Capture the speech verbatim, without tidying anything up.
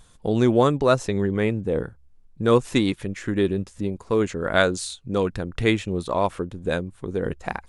Only one blessing remained there. No thief intruded into the enclosure, as no temptation was offered to them for their attack.